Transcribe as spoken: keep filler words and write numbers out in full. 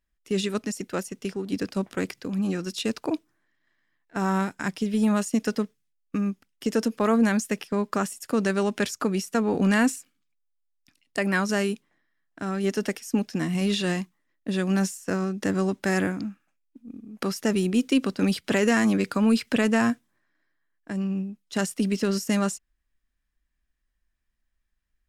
tie životné situácie tých ľudí do toho projektu hneď od začiatku. A, a keď vidím vlastne toto, keď toto porovnám s takou klasickou developerskou výstavou u nás, tak naozaj je to také smutné, hej, že, že u nás developer postaví byty, potom ich predá, nevie komu ich predá. Časť tých bytov zostane vlastne